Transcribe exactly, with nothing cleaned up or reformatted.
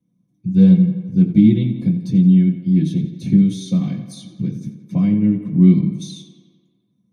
Then the beating continued using two sides with finer grooves.